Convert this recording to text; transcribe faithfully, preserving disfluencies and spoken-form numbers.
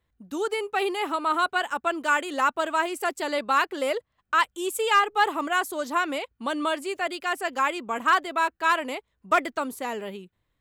दू दिन पहिने हम अहाँ पर अपन गाड़ी लापरवाहीसँ चलयबाक लेल आ ई सी आर पर हमरा सोझाँमे मनमर्जी तरीकासँ गाड़ी बढ़ा देबाक कारणेँ बड्ड तमसायल रही।